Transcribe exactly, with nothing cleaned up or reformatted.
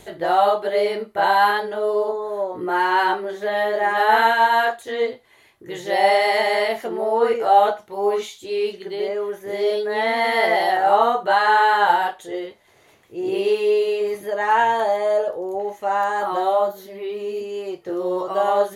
W dobrym Panu mamże raczy, grzech mój odpuści, gdy łzy me obaczy. Izrael ufa do drzwi, tu do